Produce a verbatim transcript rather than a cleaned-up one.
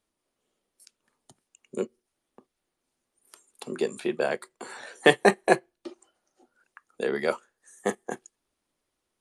I'm getting feedback. There we go.